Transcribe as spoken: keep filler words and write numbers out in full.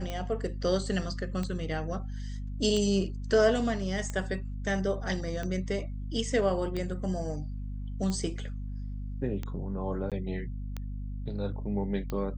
humanidad, porque todos tenemos que consumir agua y toda la humanidad está afectando al medio ambiente y se va volviendo como un ciclo. Sí, como una ola de nieve. En algún momento va a